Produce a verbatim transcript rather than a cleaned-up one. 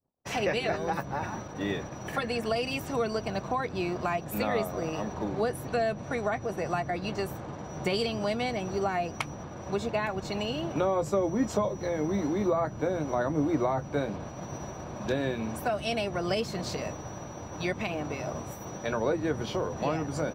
pay bills. Yeah. For these ladies who are looking to court you, like seriously, nah, I'm cool. What's the prerequisite? Like, are you just dating women and you like, what you got, what you need? No, so we talk and we, we locked in. Like, I mean, we locked in. Then. So in a relationship, you're paying bills. In a relationship, for sure, one hundred percent.